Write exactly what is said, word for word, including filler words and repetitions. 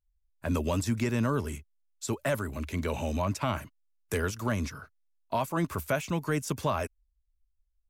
and the ones who get in early so everyone can go home on time. There's Grainger, offering professional-grade supplies